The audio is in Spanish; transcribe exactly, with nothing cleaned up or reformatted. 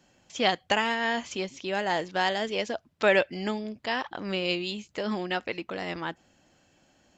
hacia atrás y esquiva las balas y eso, pero nunca me he visto una película de Matrix.